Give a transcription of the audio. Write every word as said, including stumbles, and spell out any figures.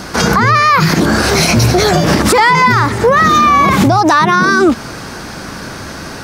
아! 재아야! 너 나랑